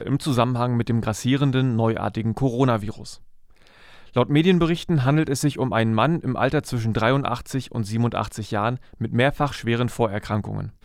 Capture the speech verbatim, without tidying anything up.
im Zusammenhang mit dem grassierenden, neuartigen Coronavirus. Laut Medienberichten handelt es sich um einen Mann im Alter zwischen dreiundachtzig und siebenundachtzig Jahren mit mehrfach schweren Vorerkrankungen.